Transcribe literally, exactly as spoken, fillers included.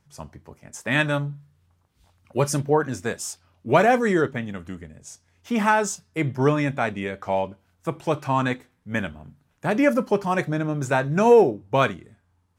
Some people can't stand him. What's important is this. Whatever your opinion of Dugin is, he has a brilliant idea called the Platonic minimum. The idea of the Platonic minimum is that nobody,